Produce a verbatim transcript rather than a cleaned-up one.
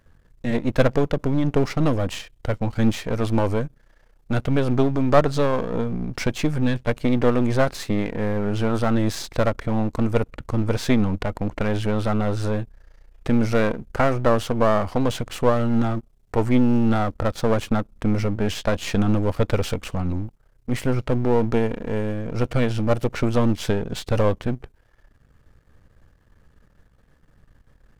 i terapeuta powinien to uszanować, taką chęć rozmowy. Natomiast byłbym bardzo przeciwny takiej ideologizacji związanej z terapią konwer- konwersyjną, taką, która jest związana z tym, że każda osoba homoseksualna powinna pracować nad tym, żeby stać się na nowo heteroseksualną. Myślę, że to byłoby, że to jest bardzo krzywdzący stereotyp.